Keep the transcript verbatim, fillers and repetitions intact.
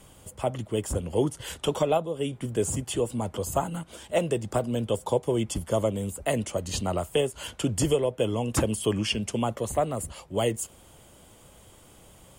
Public Works and Roads to collaborate with the City of Matlosana and the Department of Cooperative Governance and Traditional Affairs to develop a long-term solution to Matlosana's widespread